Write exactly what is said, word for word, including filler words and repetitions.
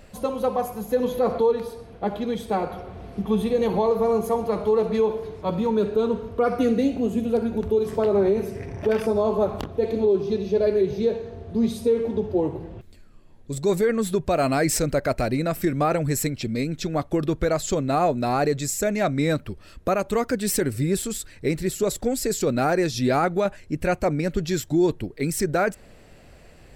Estamos abastecendo os tratores aqui no estado. Inclusive a Nevola vai lançar um trator a, bio, a biometano para atender inclusive os agricultores paranaenses com essa nova tecnologia de gerar energia do esterco do porco. Os governos do Paraná e Santa Catarina firmaram recentemente um acordo operacional na área de saneamento para a troca de serviços entre suas concessionárias de água e tratamento de esgoto em cidades